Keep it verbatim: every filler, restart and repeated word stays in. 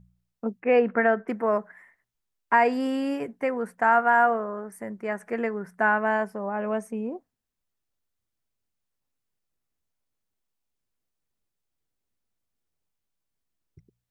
Ok, pero tipo, ¿ahí te gustaba o sentías que le gustabas o algo así?